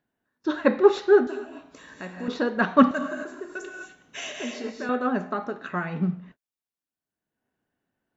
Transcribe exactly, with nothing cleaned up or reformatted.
So I push her I push her down and she fell down and started crying